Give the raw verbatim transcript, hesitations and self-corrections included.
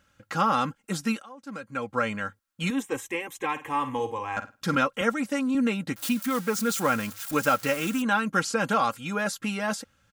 Com is the ultimate no-brainer. Use the Stamps dot com mobile app to mail everything you need to keep your business running with up to eighty-nine percent off U S P S